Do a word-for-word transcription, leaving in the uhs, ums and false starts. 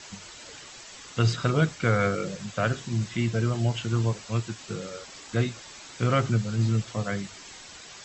بس خلي بالك، آه، انت عرفت ان في تقريبا ماتش ليفر يونايتد آه، جاي؟ ايه رايك نبقى ننزل نتفرج عليه؟